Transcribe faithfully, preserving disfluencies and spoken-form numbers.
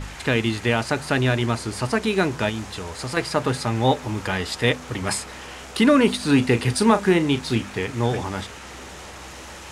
近い理事で浅草にあります佐々木眼科院長佐々木聡さんをお迎えしております。昨日に引き続いて結膜炎についてのお話、はい